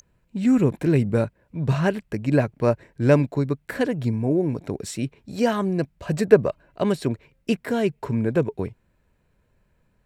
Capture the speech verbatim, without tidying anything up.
ꯌꯨꯔꯣꯞꯇ ꯂꯩꯕ ꯚꯥꯔꯠꯇꯒꯤ ꯂꯥꯛꯄ ꯂꯝꯀꯣꯏꯕ ꯈꯔꯒꯤ ꯃꯑꯣꯡ ꯃꯇꯧ ꯑꯁꯤ ꯌꯥꯝꯅ ꯐꯖꯗꯕ ꯑꯃꯁꯨꯡ ꯏꯀꯥꯏ ꯈꯨꯝꯅꯗꯕ ꯑꯣꯏ꯫